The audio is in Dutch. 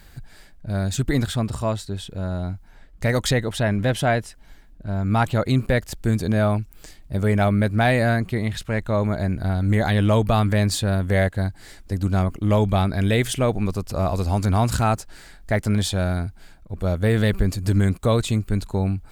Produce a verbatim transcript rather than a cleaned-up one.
Uh, super interessante gast, dus uh, kijk ook zeker op zijn website, uh, maak jouw impact punt n l. En wil je nou met mij uh, een keer in gesprek komen en uh, meer aan je loopbaanwensen uh, werken. Want ik doe namelijk loopbaan en levensloop, omdat het uh, altijd hand in hand gaat. Kijk dan eens uh, op uh, w w w punt de munk coaching punt com